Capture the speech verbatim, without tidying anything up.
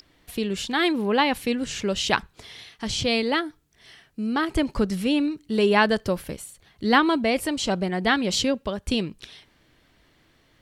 אפילו שניים ואולי אפילו שלושה. השאלה, מה אתם כותבים ליד הטופס? למה בעצם שהבן אדם ישאיר פרטים?